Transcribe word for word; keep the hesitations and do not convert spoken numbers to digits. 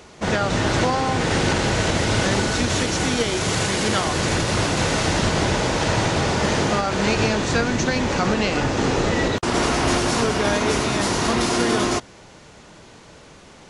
two thousand twelve and two sixty-eight taking off. Uh, an A M seven train coming in. So guys, A M twenty-three on